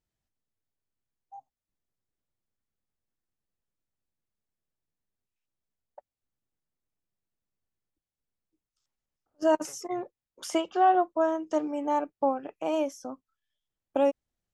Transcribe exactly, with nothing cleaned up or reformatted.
O sea, sí, sí, claro, pueden terminar por eso, pero